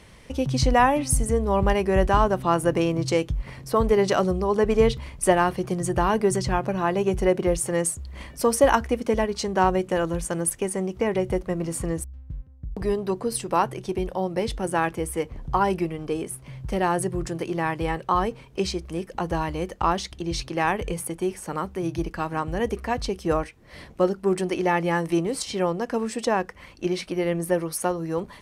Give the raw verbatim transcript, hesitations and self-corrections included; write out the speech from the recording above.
Kişiler sizi normale göre daha da fazla beğenecek. Son derece alımlı olabilir, zarafetinizi daha göze çarpar hale getirebilirsiniz. Sosyal aktiviteler için davetler alırsanız kesinlikle reddetmemelisiniz. Bugün dokuz Şubat iki bin on beş Pazartesi, Ay günündeyiz. Terazi burcunda ilerleyen Ay, eşitlik, adalet, aşk, ilişkiler, estetik, sanatla ilgili kavramlara dikkat çekiyor. Balık burcunda ilerleyen Venüs, Şiron'la kavuşacak. İlişkilerimizde ruhsal uyum,